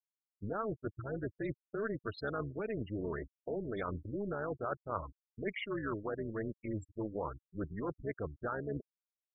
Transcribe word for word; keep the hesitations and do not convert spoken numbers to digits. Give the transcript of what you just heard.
Now's the time to save thirty percent on wedding jewelry, only on Blue Nile dot com. Make sure your wedding ring is the one, with your pick of diamond,